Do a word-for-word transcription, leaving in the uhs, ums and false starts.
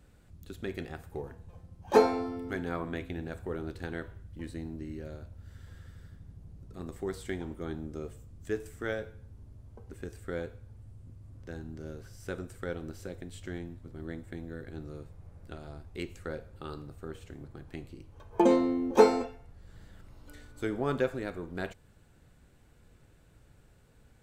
just make an F chord. Right now I'm making an F chord on the tenor using the, uh, on the fourth string I'm going the fifth fret, the fifth fret, then the seventh fret on the second string with my ring finger, and the uh, eighth fret on the first string with my pinky. So you want to definitely have a metric.